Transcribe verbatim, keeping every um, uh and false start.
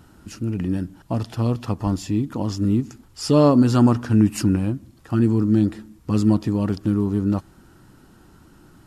լինեն արդար, թափանցիկ, ազնիվ։ Սա մեզ համար քննություն է, քանի որ մենք բազմաթիվ առիթներով եւ նախ